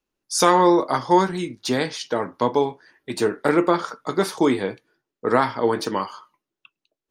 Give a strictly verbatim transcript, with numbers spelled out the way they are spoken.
Samhail a thabharfaidh deis dár phobal idir Fhorbaich agus Chaotha rath a bhaint amach.